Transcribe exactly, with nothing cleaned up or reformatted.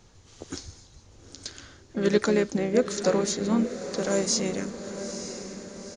великолепный век второй сезон вторая серия